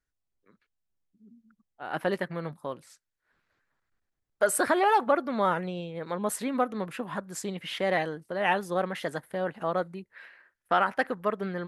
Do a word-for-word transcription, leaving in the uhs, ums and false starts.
قفلتك منهم خالص. بس خلي بالك برضو، ما يعني ما المصريين برضو ما بيشوفوا حد صيني في الشارع، تلاقي العيال الصغيره ماشيه زفاه والحوارات دي. فانا اعتقد برضو ان